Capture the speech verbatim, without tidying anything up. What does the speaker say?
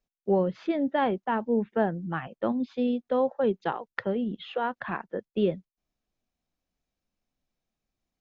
我现在大部分买东西都会找可以刷卡的店。